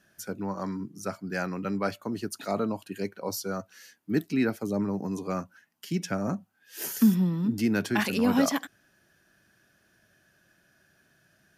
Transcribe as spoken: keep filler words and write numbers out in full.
halt nur am Sachen lernen. Und dann war ich, komme ich jetzt gerade noch direkt aus der Mitgliederversammlung unserer Kita, mhm. die natürlich Ach, dann ihr heute... heute